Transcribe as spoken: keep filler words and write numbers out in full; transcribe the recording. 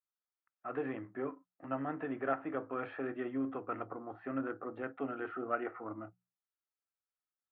Ad esempio, un amante di grafica può essere di aiuto per la promozione del progetto nelle sue varie forme.